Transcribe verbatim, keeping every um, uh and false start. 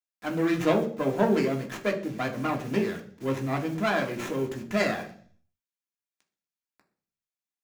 and the result, though wholly unexpected by the mountaineer, was not entirely so to Tad.